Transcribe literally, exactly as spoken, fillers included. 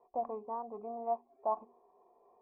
péruvien de l'Universitario.